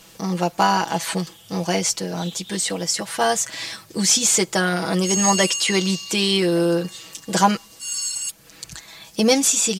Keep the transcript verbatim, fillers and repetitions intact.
on va pas à fond, on reste un petit peu sur la surface. Aussi, c'est un, un événement d'actualité euh, drame. Et même si c'est